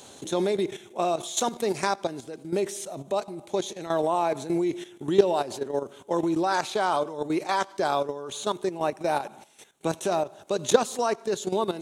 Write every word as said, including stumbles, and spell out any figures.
until maybe uh, something happens that makes a button push in our lives and we realize it, or or we lash out, or we act out, or something like that. But uh, but just like this woman,